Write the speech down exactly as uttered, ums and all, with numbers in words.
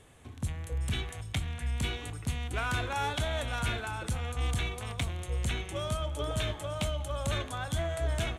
La la la la la la. Whoa whoa whoa whoa, my love.